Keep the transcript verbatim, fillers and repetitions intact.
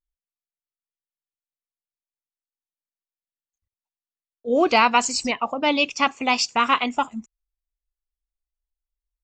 Oder was ich mir auch überlegt habe, vielleicht war er einfach im